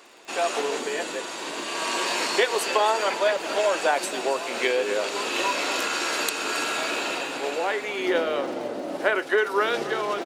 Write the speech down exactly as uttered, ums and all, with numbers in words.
Up a little bit, but it was fun. I'm glad the car is actually working good. Yeah. Well, Whitey uh, had a good run going.